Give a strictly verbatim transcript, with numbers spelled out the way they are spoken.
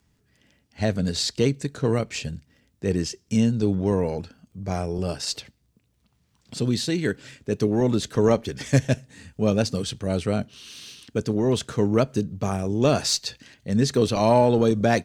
having escaped the corruption that is in the world by lust. So we see here that the world is corrupted. Well, that's no surprise, right? But the world's corrupted by lust. And this goes all the way back